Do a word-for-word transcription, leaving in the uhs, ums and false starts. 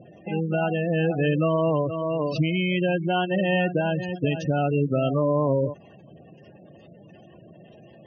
زره ولو شیر زنه دشت کربلا